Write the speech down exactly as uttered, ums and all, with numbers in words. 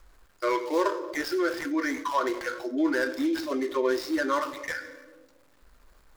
El cor és una figura icònica comuna dins la mitologia nòrdica.